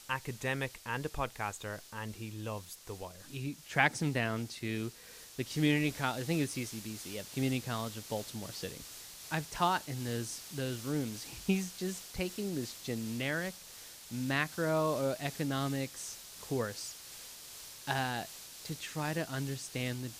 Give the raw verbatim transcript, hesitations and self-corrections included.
academic and a podcaster, and he loves The Wire. He tracks him down to the community college, I think it was C C B C, yeah, the Community College of Baltimore City. I've taught in those those rooms. He's just taking this generic macroeconomics course uh, to try to understand the